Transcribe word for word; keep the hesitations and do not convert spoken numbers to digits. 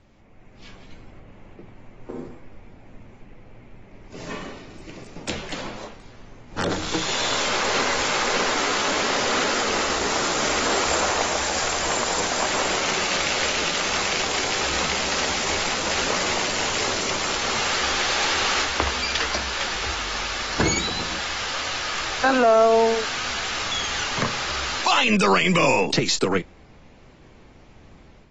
Hello. Find the rainbow. Taste the rainbow.